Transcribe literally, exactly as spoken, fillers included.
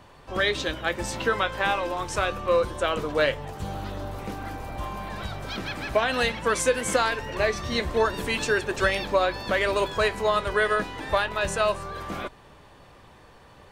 I can secure my paddle alongside the boat. It's out of the way. Finally, for a sit inside, a nice key important feature is the drain plug. If I get a little plate flow on the river, find myself